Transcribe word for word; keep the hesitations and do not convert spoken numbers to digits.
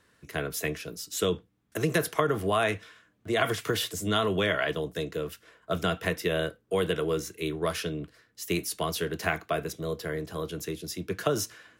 kind of sanctions. So I think that's part of why the average person is not aware, I don't think, of, of NotPetya or that it was a Russian state-sponsored attack by this military intelligence agency, because